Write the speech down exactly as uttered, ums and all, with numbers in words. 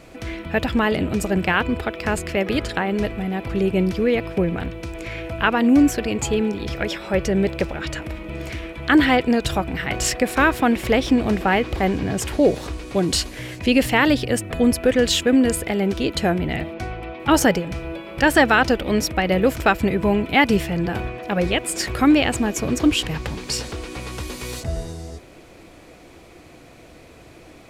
Hört doch mal in unseren Garten-Podcast Querbeet rein mit meiner Kollegin Julia Kohlmann. Aber nun zu den Themen, die ich euch heute mitgebracht habe. Anhaltende Trockenheit. Gefahr von Flächen- und Waldbränden ist hoch. Und wie gefährlich ist Brunsbüttels schwimmendes L N G-Terminal? Außerdem, das erwartet uns bei der Luftwaffenübung Air Defender. Aber jetzt kommen wir erstmal zu unserem Schwerpunkt.